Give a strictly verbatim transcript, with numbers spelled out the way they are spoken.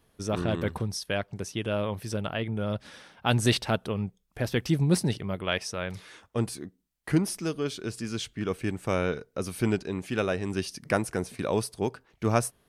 Sache mhm. halt bei Kunstwerken, dass jeder irgendwie seine eigene Ansicht hat und Perspektiven müssen nicht immer gleich sein. Und künstlerisch ist dieses Spiel auf jeden Fall, also findet in vielerlei Hinsicht ganz, ganz viel Ausdruck. Du hast